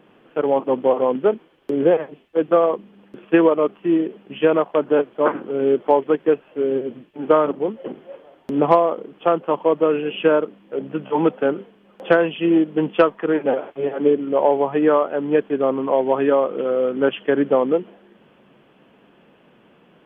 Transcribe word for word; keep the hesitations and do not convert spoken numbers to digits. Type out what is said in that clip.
سروان باراندن و دا سیوالاتی جانا خود درکان پازده کس دار بون نها چند تا خدا شهر دومتن چند جی بنچاب کرینه یعنی آواهی امنیتی دانن آواهی لشکری دانن